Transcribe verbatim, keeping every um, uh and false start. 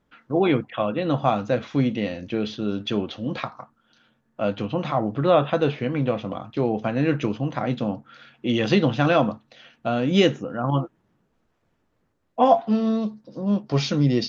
如果有条件的话，再附一点就是九重塔。呃，九重塔我不知道它的学名叫什么，就反正就是九重塔一种，也是一种香料嘛。呃，叶子，然后哦，嗯嗯，不是迷迭